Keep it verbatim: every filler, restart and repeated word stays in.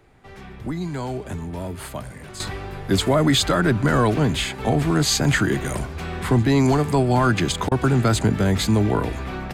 We know and love finance. It's why we started Merrill Lynch over a century ago, from being one of the largest corporate investment banks in the world